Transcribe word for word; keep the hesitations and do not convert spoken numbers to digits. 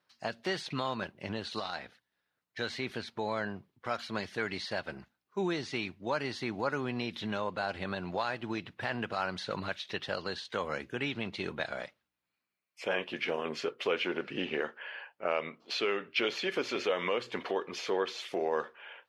At this moment in his life, Josephus born approximately thirty-seven. Who is he? What is he? What do we need to know about him? And why do we depend upon him so much to tell this story? Good evening to you, Barry. Thank you, John. It's a pleasure to be here. Um, so Josephus is our most important source for